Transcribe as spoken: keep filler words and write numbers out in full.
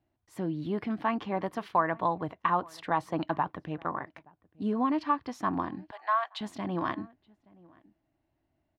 so you can find care that's affordable without stressing about the paperwork. You want to talk to someone, but not just anyone.